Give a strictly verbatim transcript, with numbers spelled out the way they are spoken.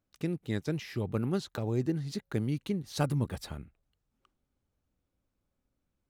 کٮ۪ن کینژن شعبن منٛز قواعدن ہنٛز کمی كِنۍ صدمہٕ گژھان ۔